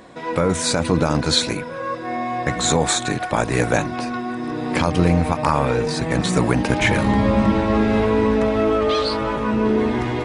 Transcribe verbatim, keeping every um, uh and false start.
Both settle down to sleep, exhausted by the event, cuddling for hours against the winter chill.